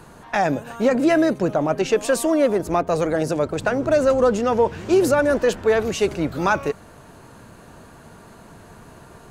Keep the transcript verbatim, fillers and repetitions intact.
M. Jak wiemy, płyta Maty się przesunie, więc Mata zorganizował jakąś tam imprezę urodzinową i w zamian też pojawił się klip Maty